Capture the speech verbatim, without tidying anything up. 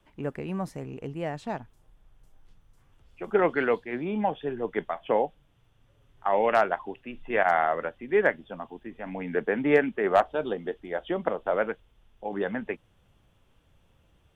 lo que vimos el, el día de ayer. Yo creo que lo que vimos es lo que pasó. Ahora la justicia brasilera, que es una justicia muy independiente, va a hacer la investigación para saber, obviamente,